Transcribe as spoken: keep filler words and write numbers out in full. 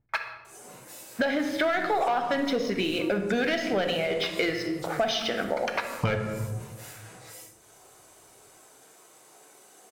The historical authenticity of Buddhist lineage is questionable. What?